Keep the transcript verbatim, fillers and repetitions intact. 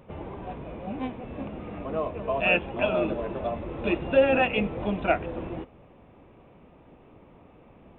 Es el tercero en contrato.